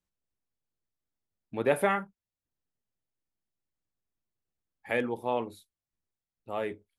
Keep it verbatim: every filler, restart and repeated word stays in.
مدافع. حلو خالص. طيب.